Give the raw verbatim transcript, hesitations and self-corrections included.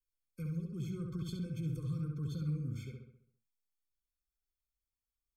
And what was your percentage of the one hundred percent ownership?